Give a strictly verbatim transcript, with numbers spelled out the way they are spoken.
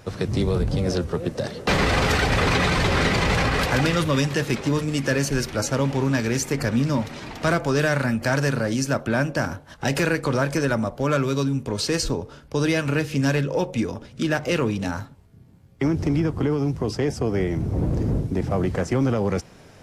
Objetivo de quién es el propietario. Al menos noventa efectivos militares se desplazaron por un agreste camino para poder arrancar de raíz la planta. Hay que recordar que de la amapola, luego de un proceso, podrían refinar el opio y la heroína. Tengo entendido que luego de un proceso de, de fabricación de elaboración